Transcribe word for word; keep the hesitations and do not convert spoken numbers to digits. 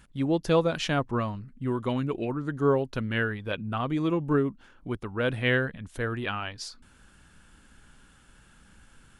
You will tell that chaperone you are going to order the girl to marry that knobby little brute with the red hair and ferrety eyes.